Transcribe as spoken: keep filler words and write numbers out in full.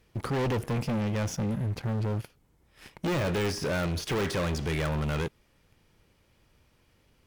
creative thinking, I guess, in, in terms of... Yeah, there's um, storytelling's a big element of it.